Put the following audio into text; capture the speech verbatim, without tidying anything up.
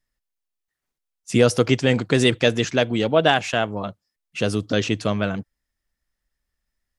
Sziasztok, itt vagyunk a Középkezdés legújabb adásával, és ezúttal is itt van velem